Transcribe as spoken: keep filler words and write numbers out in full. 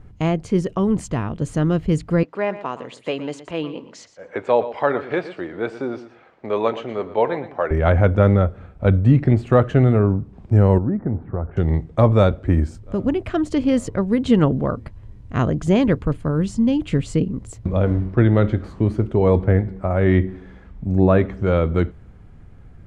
adds his own style to some of his great-grandfather's famous paintings. It's all part of history. This is the luncheon, the boating party. I had done a, a deconstruction and a you know, a reconstruction of that piece. But when it comes to his original work, Alexander prefers nature scenes. I'm pretty much exclusive to oil paint. I like the, the